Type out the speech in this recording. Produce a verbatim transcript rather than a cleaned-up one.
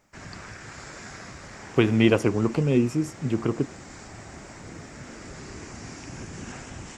Pues mira, según lo que me dices, yo creo que